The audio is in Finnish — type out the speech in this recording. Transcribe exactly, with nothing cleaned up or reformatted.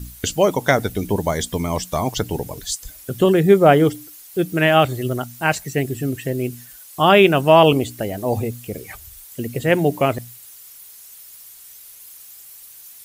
Jos voiko käytetyn turvaistuimen ostaa, onko se turvallista? No, tuo oli hyvä, just nyt menee aasinsiltana äskeiseen kysymykseen, niin aina valmistajan ohjekirja. Eli sen mukaan se